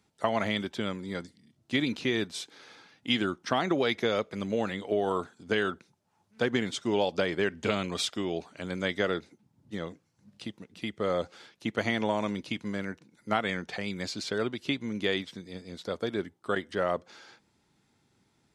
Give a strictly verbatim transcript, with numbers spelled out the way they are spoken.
I want to hand it to them. You know, getting kids either trying to wake up in the morning or they're they've been in school all day. They're done with school, and then they got to, you know, keep keep a keep a handle on them and keep them enter, not entertained necessarily, but keep them engaged and, and stuff. They did a great job.